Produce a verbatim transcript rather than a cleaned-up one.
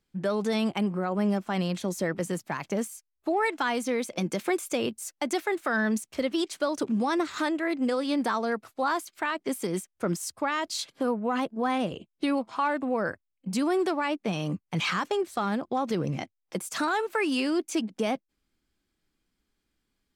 building and growing a financial services practice. Four advisors in different states at different firms could have each built one hundred million dollars plus practices from scratch the right way, through hard work, doing the right thing, and having fun while doing it. It's time for you to get